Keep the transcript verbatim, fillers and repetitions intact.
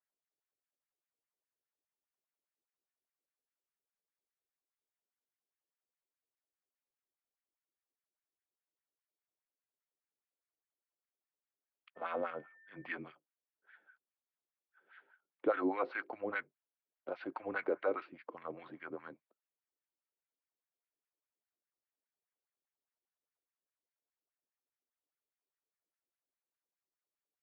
Entiendo. Claro, vos haces como una haces como una catarsis con la música también.